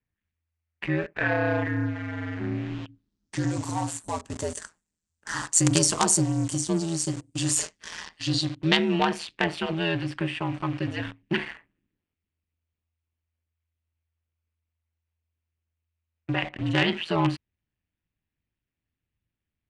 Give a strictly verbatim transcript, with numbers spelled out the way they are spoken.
que, euh, que le grand froid, peut-être. C'est une question, ah, c'est une question difficile. Je sais. Je suis, même moi, je suis pas sûre de, de ce que je suis en train de te dire. Ben, j'y allais plutôt dans le